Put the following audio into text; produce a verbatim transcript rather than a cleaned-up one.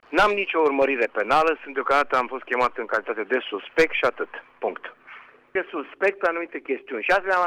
N-am nicio urmărire penală, sunt deocamdată am fost chemat în calitate de suspect și atât. Punct. De suspect pe anumite chestiuni. Și azi le-am